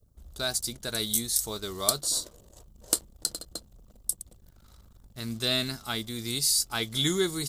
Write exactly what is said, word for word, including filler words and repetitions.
plastic that I use for the rods. And then I do this, I glue everything